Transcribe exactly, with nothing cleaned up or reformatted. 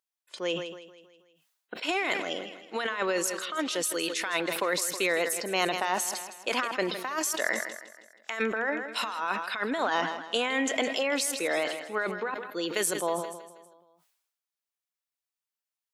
Apparently, when I was consciously trying to force spirits to manifest, it happened faster. Ember, Pa, Carmilla, and an air spirit were abruptly visible.